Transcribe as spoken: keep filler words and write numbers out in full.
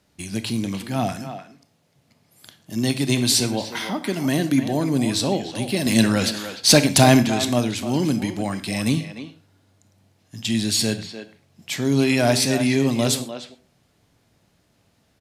the kingdom of God. And Nicodemus said, well, how can a man be born when he is old? He can't enter a second time into his mother's womb and be born, can he? And Jesus said, truly I say to you, unless